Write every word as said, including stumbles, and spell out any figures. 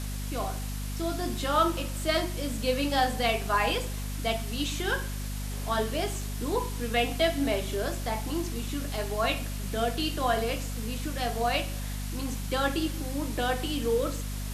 pure. So the germ itself is giving us the advice that we should always do preventive measures. That means we should avoid dirty toilets, we should avoid means dirty food, dirty roads.